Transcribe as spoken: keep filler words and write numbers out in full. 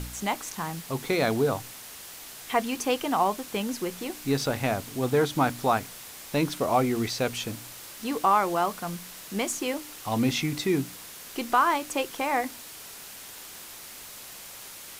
It's next time. Okay, I will. Have you taken all the things with you? Yes, I have. Well, there's my flight. Thanks for all your reception. You are welcome. Miss you. I'll miss you too. Goodbye. Take care.